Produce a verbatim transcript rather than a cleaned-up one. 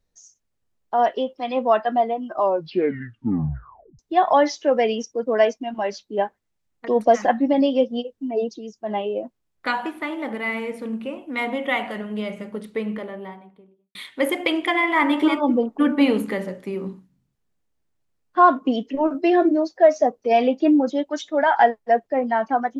अ, एक मैंने वाटरमेलन और जेली किया और स्ट्रॉबेरीज को थोड़ा इसमें मर्ज किया। तो अच्छा। बस अभी मैंने यही एक नई चीज बनाई है। काफी सही लग रहा है ये सुन के। मैं भी ट्राई करूंगी ऐसा कुछ पिंक कलर लाने के लिए। वैसे पिंक कलर लाने के लिए हाँ बिल्कुल। बीटरूट भी यूज कर सकती हूँ। हाँ बीटरूट भी हम यूज कर सकते हैं, लेकिन मुझे कुछ थोड़ा अलग करना था। मतलब